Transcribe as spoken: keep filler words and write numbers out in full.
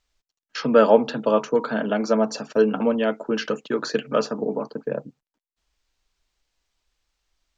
Schon bei Raumtemperatur kann ein langsamer Zerfall in Ammoniak, Kohlenstoffdioxid und Wasser beobachtet werden.